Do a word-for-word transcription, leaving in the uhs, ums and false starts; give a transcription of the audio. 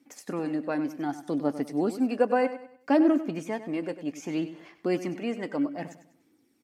встроенную память на сто двадцать восемь гигабайт, камеру в пятьдесят мегапикселей. По этим признакам эр эф